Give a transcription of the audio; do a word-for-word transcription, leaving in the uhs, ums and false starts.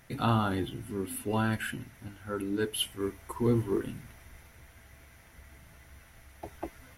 Her eyes were flashing and her lips were quivering.